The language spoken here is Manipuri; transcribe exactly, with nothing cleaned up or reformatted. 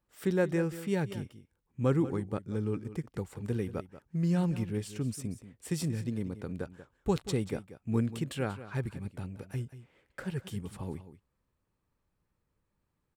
ꯐꯤꯂꯥꯗꯦꯜꯐꯤꯌꯥꯒꯤ ꯃꯔꯨꯑꯣꯏꯕ ꯂꯂꯣꯜ-ꯏꯇꯤꯛ ꯇꯧꯐꯝꯗ ꯂꯩꯕ ꯃꯤꯌꯥꯝꯒꯤ ꯔꯦꯁꯠꯔꯨꯝꯁꯤꯡ ꯁꯤꯖꯤꯟꯅꯔꯤꯉꯩ ꯃꯇꯝꯗ ꯄꯣꯠ-ꯆꯩꯒ ꯃꯨꯟꯈꯤꯗ꯭ꯔꯥ ꯍꯥꯏꯕꯒꯤ ꯃꯇꯥꯡꯗ ꯑꯩ ꯈꯔ ꯀꯤꯕ ꯐꯥꯎꯏ ꯫